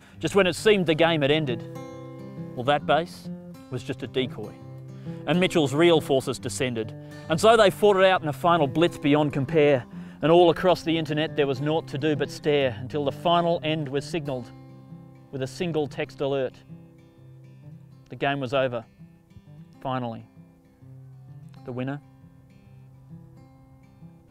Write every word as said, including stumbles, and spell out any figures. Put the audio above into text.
Just when it seemed the game had ended, well, that base was just a decoy, and Mitchell's real forces descended. And so they fought it out in a final blitz beyond compare, and all across the internet there was naught to do but stare until the final end was signalled with a single text alert. The game was over, finally. The winner?